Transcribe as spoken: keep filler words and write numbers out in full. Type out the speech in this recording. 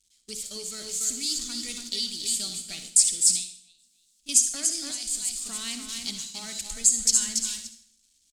with over three hundred eighty film credits to his name. His early life of crime and hard prison time